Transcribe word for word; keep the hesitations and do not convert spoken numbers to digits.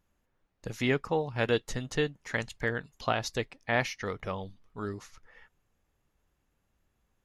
The vehicle had a tinted, transparent plastic "Astrodome" roof.